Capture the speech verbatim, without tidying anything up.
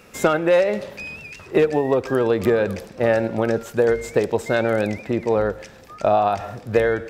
Sunday, it will look really good. And when it's there at Staples Center and people are uh, there